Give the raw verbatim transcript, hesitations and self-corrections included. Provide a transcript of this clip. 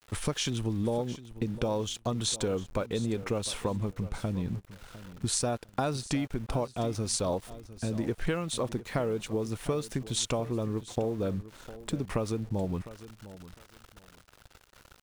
Reflections were long indulged undisturbed by any address from her companion, who sat as deep in thought as herself, and the appearance of the carriage was the first thing to startle and recall them to the present moment.